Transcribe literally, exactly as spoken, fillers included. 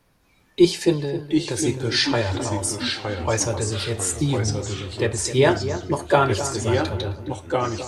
Ich finde, Ich das sieht finde, bescheuert das sieht aus, bescheuert äußerte aus, sich jetzt Steven, äußerte sich der jetzt bisher Steven, noch gar der nichts gesagt bisher hatte. noch gar nichts